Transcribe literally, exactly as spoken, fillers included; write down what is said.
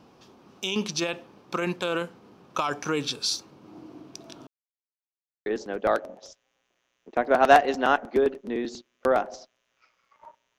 inkjet printer cartridges. There is no darkness. We talked about how that is not good news for us.